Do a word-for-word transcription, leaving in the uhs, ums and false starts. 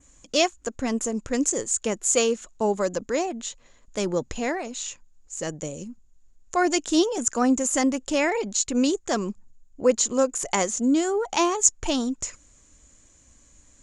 "If the prince and princess get safe over the bridge, they will perish," said they, "for the king is going to send a carriage to meet them, which looks as new as paint."